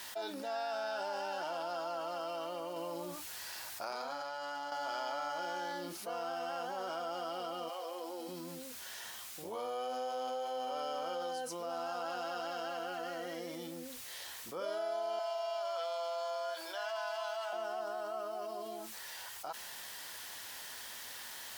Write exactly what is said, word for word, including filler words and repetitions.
Now I'm found, was blind, but now I